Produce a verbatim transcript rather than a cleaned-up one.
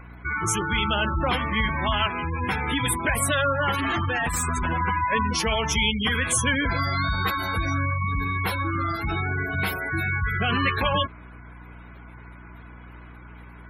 was a wee man from View Park. He was better than the best, and Georgie knew it too. And they called